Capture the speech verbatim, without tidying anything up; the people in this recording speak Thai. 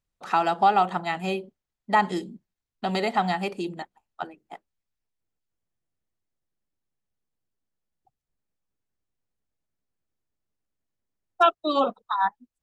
เขาแล้วเพราะเราทำงานให้ด้านอื่นเราไม่ได้ทำงานให้ทีมนะอะไรเงี้ยชอบดูเหรอคะ